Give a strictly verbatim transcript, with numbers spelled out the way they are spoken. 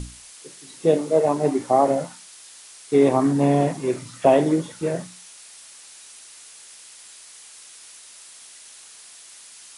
इसके अंदर हमें दिखा रहा है कि हमने एक स्टाइल यूज़ किया है।